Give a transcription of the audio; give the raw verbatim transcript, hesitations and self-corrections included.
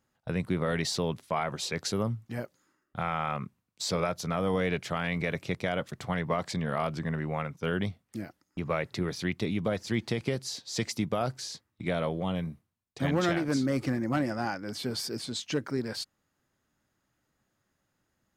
I think we've already sold five or six of them. Yep. Um, so that's another way to try and get a kick at it for twenty bucks, and your odds are going to be one in thirty. Yeah. You buy two or three, t- you buy three tickets, sixty bucks, you got a one in ten and we're chance. Not even making any money on that. It's just, it's just strictly to